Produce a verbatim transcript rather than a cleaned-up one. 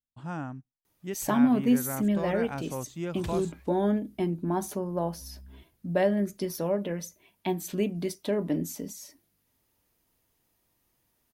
هم یه Some of تغییر these رفتار similarities اساسی خاص include bone and muscle loss, balance disorders, and sleep disturbances.